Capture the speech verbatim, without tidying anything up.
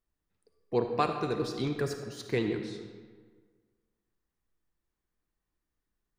por parte de los incas cuzqueños.